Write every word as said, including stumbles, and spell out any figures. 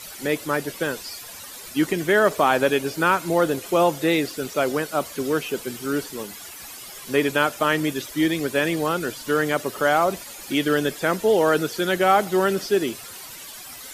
make my defense. You can verify that it is not more than twelve days since I went up to worship in Jerusalem. And they did not find me disputing with anyone or stirring up a crowd, either in the temple or in the synagogues or in the city.